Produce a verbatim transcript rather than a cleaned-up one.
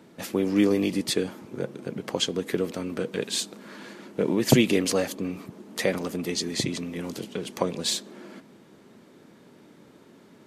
if we really needed to, that, that we possibly could have done. But it's but with three games left and ten, eleven days of the season, you know, it's pointless.